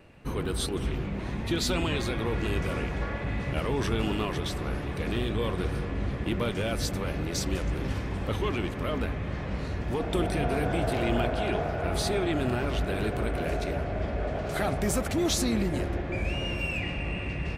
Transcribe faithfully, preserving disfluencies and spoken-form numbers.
Ходят слухи. Те самые загробные дары. Оружие множество, коней гордых и богатства несметные. Похоже ведь, правда? Вот только грабители и могил во все времена ждали проклятия. Хан, ты заткнешься или нет?